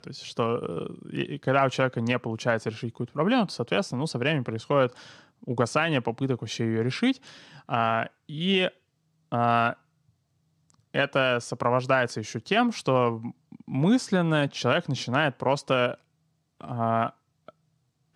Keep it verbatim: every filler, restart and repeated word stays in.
То есть, что э, когда у человека не получается решить какую-то проблему, то, соответственно, ну, со временем происходит угасание попыток вообще ее решить. А, и а, это сопровождается еще тем, что мысленно человек начинает просто а,